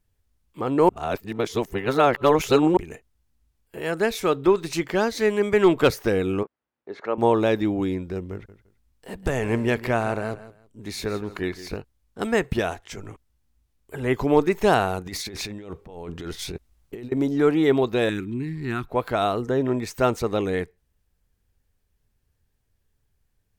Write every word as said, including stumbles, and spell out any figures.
Ma no, ti messo casa nobile. E adesso ha dodici case e nemmeno un castello, esclamò Lady Windermere. Ebbene, mia cara, disse la duchessa, a me piacciono. Le comodità, disse il signor Podgers, e le migliorie moderne, e acqua calda in ogni stanza da letto.